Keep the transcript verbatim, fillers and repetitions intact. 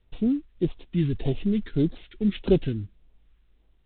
ist diese Technik höchst umstritten.